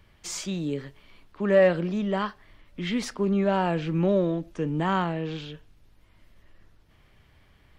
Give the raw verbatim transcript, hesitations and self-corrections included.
Cire, couleur lilas, jusqu'aux nuages monte, nage.